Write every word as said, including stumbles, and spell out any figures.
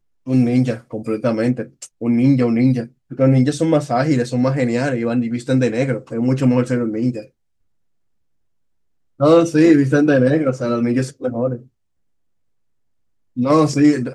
Un ninja, completamente. Un ninja, un ninja. Porque los ninjas son más ágiles, son más geniales y van y visten de negro. Es mucho mejor ser un ninja. No, sí, visten de negro, o sea, los ninjas son mejores. No, sí,